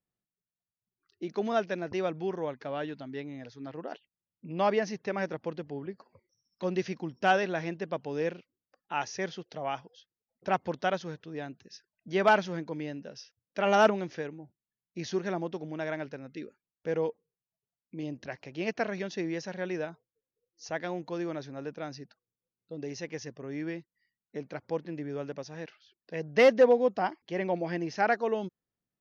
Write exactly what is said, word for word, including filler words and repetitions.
y como una alternativa al burro o al caballo también en la zona rural. No habían sistemas de transporte público, con dificultades la gente para poder hacer sus trabajos, transportar a sus estudiantes, llevar sus encomiendas, trasladar a un enfermo, y surge la moto como una gran alternativa. Pero mientras que aquí en esta región se vivía esa realidad, sacan un Código Nacional de Tránsito donde dice que se prohíbe el transporte individual de pasajeros. Entonces, desde Bogotá quieren homogeneizar a Colombia